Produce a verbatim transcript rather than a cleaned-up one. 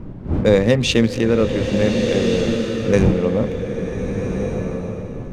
Eee, hem şemsiyeler atıyorsun hem, eee, ne denir ona?